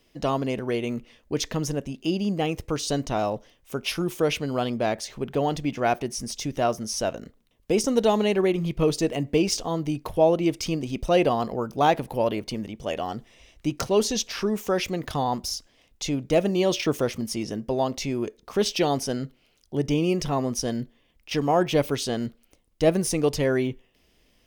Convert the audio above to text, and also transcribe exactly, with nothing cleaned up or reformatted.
Dominator rating, which comes in at the eighty-ninth percentile for true freshman running backs who would go on to be drafted since two thousand seven. Based on the Dominator rating he posted and based on the quality of team that he played on, or lack of quality of team that he played on, the closest true freshman comps to Devin Neal's true freshman season belong to Chris Johnson, LaDainian Tomlinson, Jermar Jefferson, Devin Singletary,